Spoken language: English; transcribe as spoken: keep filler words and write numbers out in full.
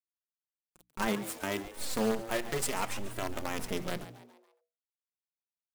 I I sold I basically optioned the film to Lionsgate, but